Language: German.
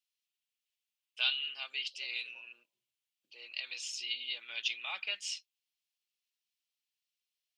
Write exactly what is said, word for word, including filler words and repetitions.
Dann habe ich den, den M S C I Emerging Markets.